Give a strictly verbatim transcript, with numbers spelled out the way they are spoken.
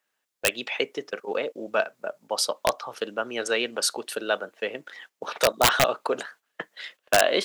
باجيب حتة الرقاق وب ب باسقّطها في البامية زي البسكوت في اللبن فاهم، واطلّعها وآكلها فقشطة